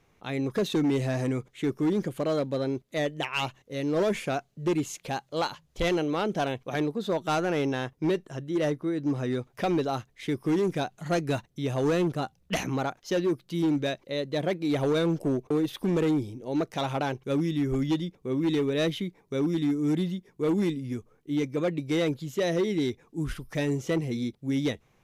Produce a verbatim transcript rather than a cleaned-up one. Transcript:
aynu ka soo meehahno sheekooyinka farada badan ee dhaca ee nolosha deriska la teenan maantana waxaynu ku soo qaadanaynaa mid haddii Ilaahay ku idmahayo ka mid ah sheekooyinka ragga iyo haweenka dhexmara sidaad ogtiinba ee rag iyo haweenku oo isku maran yihiin oo ma kala hadaan waa wiil iyo hooyadii waa wiil iyo walaashi waa wiil iyo ooridi waa wiil iyo iyo gabadhi gayaankiisa ahaydee uu shukaansan hayay weeyaan